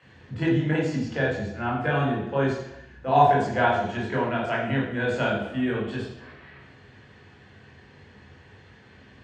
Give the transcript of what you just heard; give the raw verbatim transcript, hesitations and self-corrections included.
He makes these catches, and I'm telling you, the place, the offensive guys are just going nuts. I can hear from the other side of the field, just